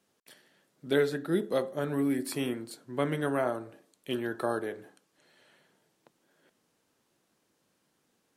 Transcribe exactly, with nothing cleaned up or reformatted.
There's a group of unruly teens bumming around in your garden.